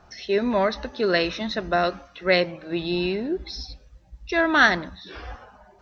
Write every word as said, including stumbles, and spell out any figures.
Hear more speculations about Trebius Germanus.